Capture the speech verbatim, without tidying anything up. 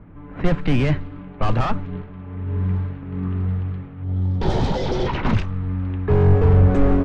ಸೇಫ್ಟಿಗೆ. Radha,